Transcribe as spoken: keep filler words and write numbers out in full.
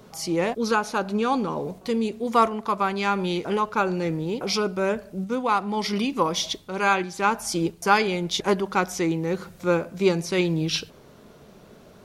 uzasadnioną tymi uwarunkowaniami lokalnymi, żeby była możliwość realizacji zajęć edukacyjnych w więcej niż